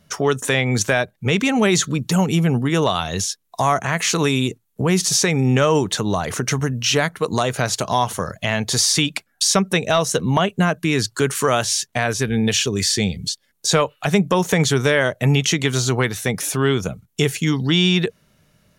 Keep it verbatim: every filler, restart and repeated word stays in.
toward things that maybe in ways we don't even realize are actually ways to say no to life or to reject what life has to offer and to seek something else that might not be as good for us as it initially seems. So I think both things are there, and Nietzsche gives us a way to think through them. If you read